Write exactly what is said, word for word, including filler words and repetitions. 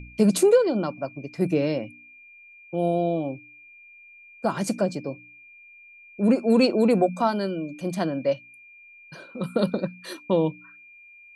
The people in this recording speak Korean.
되게 충격이었나 보다. 그게 되게. 어, 그 아직까지도. 우리, 우리, 우리 모카는 괜찮은데. 어.